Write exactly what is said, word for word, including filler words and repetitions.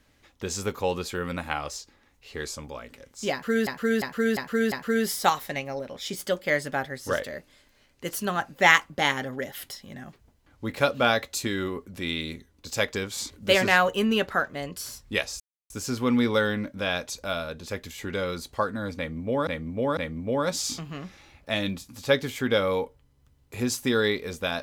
This is the coldest room in the house. Here's some blankets. Yeah, Prue's, Prue's, Prue's, Prue's, Prue's softening a little. She still cares about her sister. Right. It's not that bad a rift, you know. We cut back to the detectives. They this are is... now in the apartment. Yes. This is when we learn that uh, Detective Trudeau's partner is named, Mor- named, Mor- named Morris. Mm-hmm. And Detective Trudeau, his theory is that